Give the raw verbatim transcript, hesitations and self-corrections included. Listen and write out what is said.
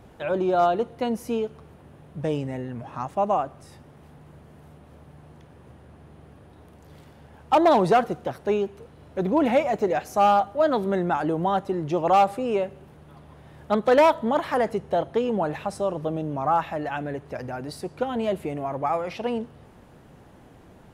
عليا للتنسيق بين المحافظات. أما وزارة التخطيط تقول هيئة الإحصاء ونظم المعلومات الجغرافية انطلاق مرحلة الترقيم والحصر ضمن مراحل عمل التعداد السكاني ألفين وأربعة وعشرين.